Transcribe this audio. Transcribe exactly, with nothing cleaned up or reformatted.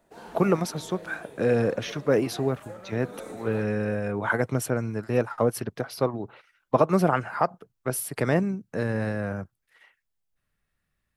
كل ما اصحى الصبح آه، اشوف بقى ايه صور وفيديوهات و- وحاجات مثلا اللي هي الحوادث اللي بتحصل و- بغض النظر عن الحرب، بس كمان آه،